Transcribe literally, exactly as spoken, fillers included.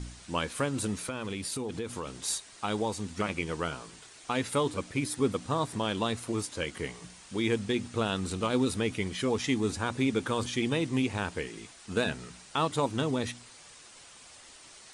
My friends and family saw a difference. I wasn't dragging around. I felt at peace with the path my life was taking. We had big plans and I was making sure she was happy because she made me happy. Then, out of nowhere,